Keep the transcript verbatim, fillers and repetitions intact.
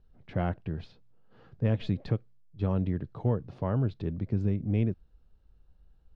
tractors. They actually took John Deere to court, the farmers did, because they made it